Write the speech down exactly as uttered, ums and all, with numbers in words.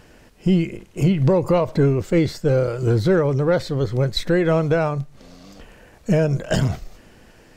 He, he broke off to face the, the Zero, and the rest of us went straight on down. And